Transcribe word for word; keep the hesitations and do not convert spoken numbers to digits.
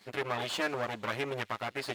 Menteri Malaysia Anwar Ibrahim menyepakati